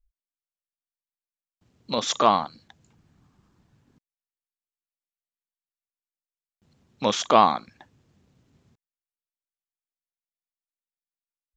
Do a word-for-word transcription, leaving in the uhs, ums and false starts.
मुस्कान, मुस्कान।